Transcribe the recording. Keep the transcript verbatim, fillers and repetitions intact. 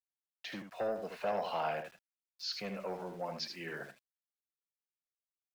To pull the fell hide, skin over one's ear.